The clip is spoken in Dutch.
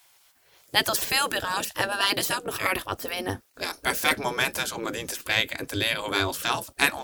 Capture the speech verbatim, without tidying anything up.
Net als veel bureaus hebben wij dus ook nog aardig wat te winnen. Ja, perfect moment dus om met in te spreken en te leren hoe wij onszelf en